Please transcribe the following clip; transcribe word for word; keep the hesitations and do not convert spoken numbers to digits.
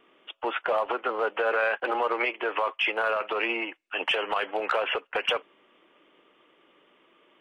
spus că, având în vedere numărul mic de vaccinări, ar dori în cel mai bun caz să perceapă